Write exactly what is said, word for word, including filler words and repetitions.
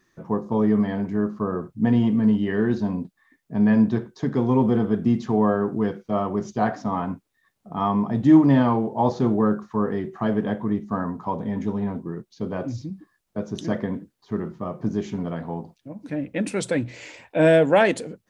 portfolio manager for many, many years, and and then d- took a little bit of a detour with uh, with Staxon. Um, I do now also work for a private equity firm called Angelino Group. So that's mm-hmm. that's a second sort of uh, position that I hold. Okay, interesting. Uh, right.